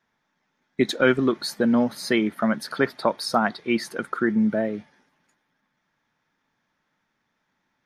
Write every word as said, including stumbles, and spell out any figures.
It overlooks the North Sea from its cliff-topped site east of Cruden Bay.